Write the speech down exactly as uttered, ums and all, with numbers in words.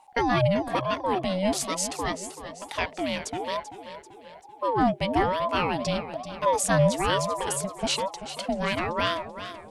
Related equipment will be useless to us. Can't be activated. We won't be going far, dear, and the sun's rays will be sufficient to light our way.